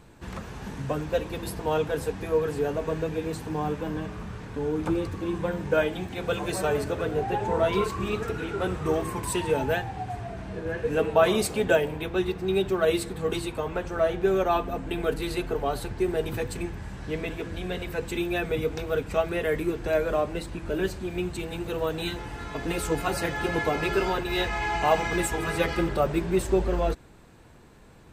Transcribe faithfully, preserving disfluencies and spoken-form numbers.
बंद करके भी इस्तेमाल कर सकते हो। अगर ज़्यादा बंदों के लिए इस्तेमाल करना है तो ये तकरीबन डाइनिंग टेबल के साइज़ का बन जाता है। चौड़ाई इसकी तकरीबन दो फुट से ज़्यादा है। लंबाई इसकी डाइनिंग टेबल जितनी है, चौड़ाई इसकी थोड़ी सी कम है। चौड़ाई भी अगर आप अपनी मर्ज़ी से करवा सकते हो मैन्युफैक्चरिंग। ये मेरी अपनी मैन्युफैक्चरिंग है, मेरी अपनी वर्कशॉप में रेडी होता है। अगर आपने इसकी कलर स्कीमिंग चेंजिंग करवानी है, अपने सोफ़ा सेट के मुताबिक करवानी है, आप अपने सोफ़ा सेट के मुताबिक भी इसको करवा